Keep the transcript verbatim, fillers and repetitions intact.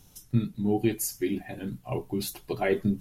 Moritz Wilhelm August Breitenbach